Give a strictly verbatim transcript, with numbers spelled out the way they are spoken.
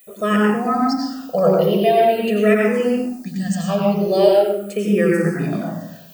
platforms or email me directly because I would love to hear from you.